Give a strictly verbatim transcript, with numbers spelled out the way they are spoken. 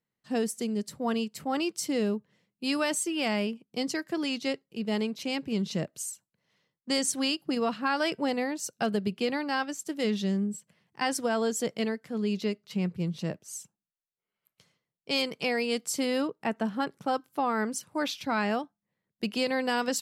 hosting the twenty twenty-two U S E A Intercollegiate Eventing Championships. This week, we will highlight winners of the beginner-novice divisions as well as the Intercollegiate Championships. In Area two at the Hunt Club Farms Horse Trial, beginner-novice